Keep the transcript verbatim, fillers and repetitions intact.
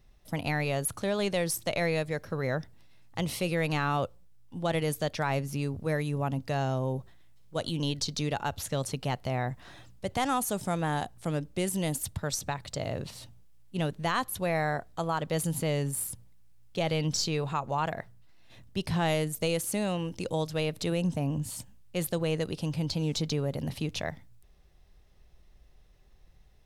different areas. Clearly, there's the area of your career and figuring out what it is that drives you, where you want to go, what you need to do to upskill to get there. But then also from a from a business perspective, you know, that's where a lot of businesses get into hot water because they assume the old way of doing things is the way that we can continue to do it in the future.